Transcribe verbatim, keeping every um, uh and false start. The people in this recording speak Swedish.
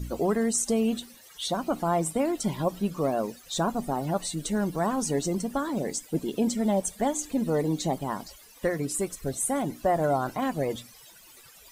the orders stage, Shopify's there to help you grow. Shopify helps you turn browsers into buyers with the internet's best converting checkout. thirty-six percent better on average